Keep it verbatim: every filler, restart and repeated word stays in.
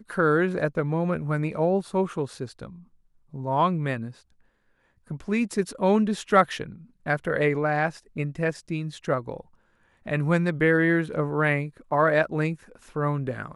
occurs at the moment when the old social system, long menaced, completes its own destruction after a last intestine struggle, and when the barriers of rank are at length thrown down.